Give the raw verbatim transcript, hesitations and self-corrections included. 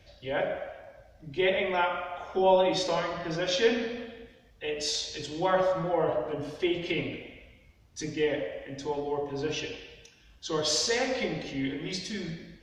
Yeah, getting that quality starting position, it's, it's worth more than faking to get into a lower position. So our second cue, and these two